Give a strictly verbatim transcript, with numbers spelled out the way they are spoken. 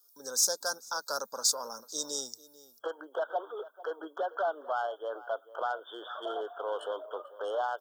menyelesaikan akar persoalan ini. Kebijakan kebijakan baik yang transisi terus untuk P H